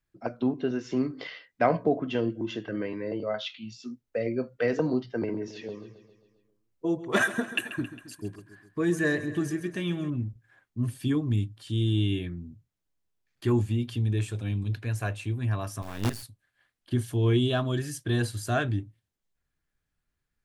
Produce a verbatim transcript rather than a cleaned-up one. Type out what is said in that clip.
adultas, assim, dá um pouco de angústia também, né? E eu acho que isso pega, pesa muito também nesse filme. Opa. Desculpa. Pois é, inclusive tem um, um filme que, que eu vi que me deixou também muito pensativo em relação a isso, que foi Amores Expressos, sabe?